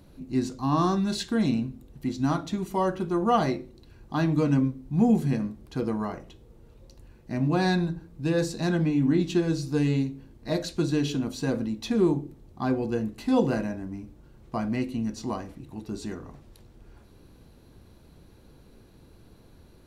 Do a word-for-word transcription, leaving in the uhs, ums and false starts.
is on the screen, if he's not too far to the right, I'm going to move him to the right. And when this enemy reaches the X position of seventy-two, I will then kill that enemy by making its life equal to zero.